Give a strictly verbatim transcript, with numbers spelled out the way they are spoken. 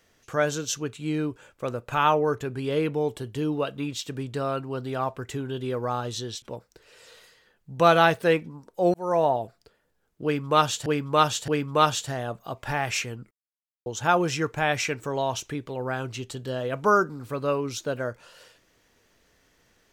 presence with you, for the power to be able to do what needs to be done when the opportunity arises. But I think overall, we must, we must, we must have a passion. How is your passion for lost people around you today? A burden for those that are